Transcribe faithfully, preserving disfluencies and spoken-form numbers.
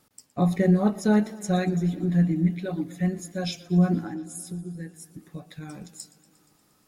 Auf der Nordseite zeigen sich unter dem mittleren Fenster Spuren eines zugesetzten Portals.